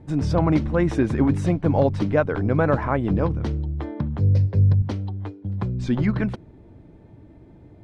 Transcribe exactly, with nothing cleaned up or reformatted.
in so many places, it would sync them all together, no matter how you know them. So you can